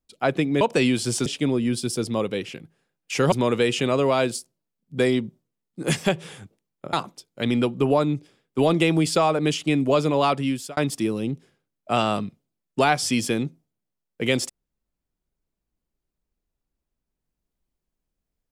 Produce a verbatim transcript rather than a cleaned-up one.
I think I hope they use this. Michigan will use this as motivation. Sure, as motivation. Otherwise, they not. I mean, the the one the one game we saw that Michigan wasn't allowed to use sign stealing um, last season against.